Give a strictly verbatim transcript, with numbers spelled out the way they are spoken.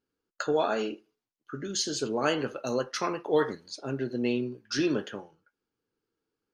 Kawai produces a line of electronic organs under the name Dreamatone.